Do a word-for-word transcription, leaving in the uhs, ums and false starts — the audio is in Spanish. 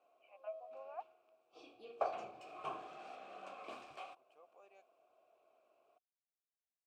¿En algún lugar? ¿Escuchó? Podría...